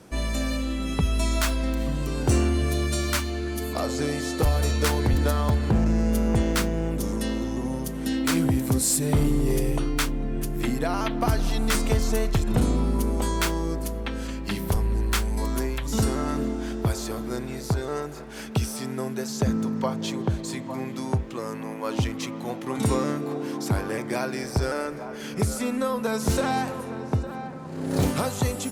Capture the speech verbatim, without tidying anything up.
Fazer história e dominar o mundo. Eu e você, yeah. Virar a página e esquecer de tudo. E vamos no rolê insano, vai se organizando, que se não der certo partiu segundo plano. A gente compra um banco, sai legalizando. E se não der certo, a gente